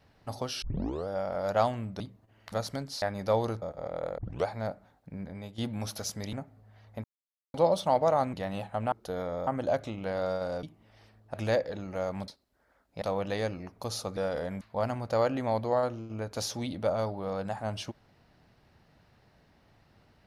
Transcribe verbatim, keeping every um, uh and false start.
نخش راوند انفستمنتس، يعني دورة آه، احنا ن- نجيب مستثمرين. الموضوع اصلا عبارة عن يعني احنا بنعمل اكل آه، اغلاء المت... يعني متولية القصة دي، وانا متولي موضوع التسويق بقى، وان احنا نشوف